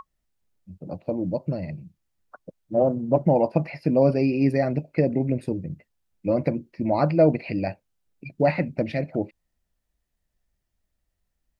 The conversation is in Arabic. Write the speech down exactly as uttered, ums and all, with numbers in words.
في الاطفال والبطنه يعني. هو البطنه والاطفال تحس اللي هو زي ايه، زي عندكم كده بروبلم سولفنج. لو انت بت- معادله وبتحلها، واحد انت مش عارف هو